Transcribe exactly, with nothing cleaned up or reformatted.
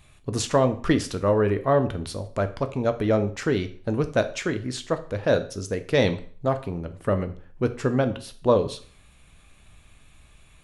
But the strong priest had already armed himself by plucking up a young tree, and with that tree he struck the heads as they came, knocking them from him with tremendous blows.